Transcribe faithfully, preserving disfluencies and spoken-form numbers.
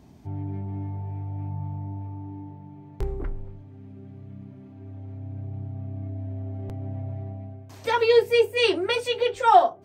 W C C, mission control.